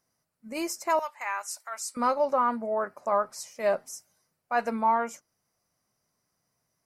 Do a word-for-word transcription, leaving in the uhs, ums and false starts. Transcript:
These telepaths are smuggled on board Clark's ships by the Mars.